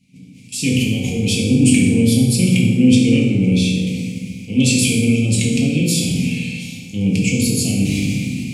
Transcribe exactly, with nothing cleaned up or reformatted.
Все, кто находится в Русской Православной Церкви, являются гражданами России. У нас есть своя гражданская позиция, вот, причем социальная.